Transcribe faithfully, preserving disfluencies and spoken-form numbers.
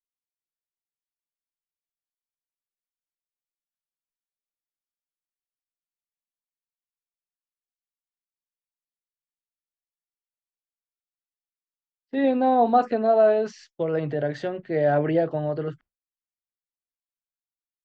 Sí, no, más que nada es por la interacción que habría con otros